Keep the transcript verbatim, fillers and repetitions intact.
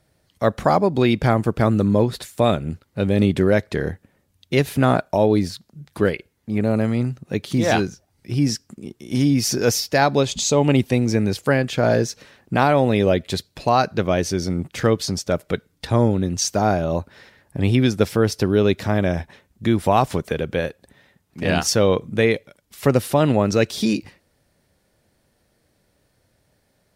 are probably pound for pound the most fun of any director, if not always great. You know what I mean? Like he's yeah. a, he's he's established so many things in this franchise, not only like just plot devices and tropes and stuff, but tone and style. I mean, he was the first to really kind of goof off with it a bit. Yeah. And so they, for the fun ones, like he,